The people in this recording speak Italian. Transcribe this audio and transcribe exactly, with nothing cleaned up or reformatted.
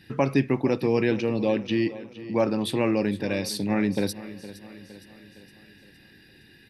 Da parte dei procuratori al giorno d'oggi guardano solo al loro interesse, non all'interesse